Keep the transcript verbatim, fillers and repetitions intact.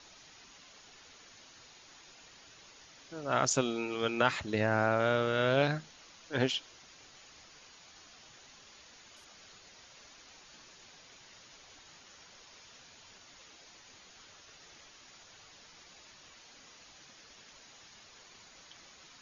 عسل من النحل يا. ماشي.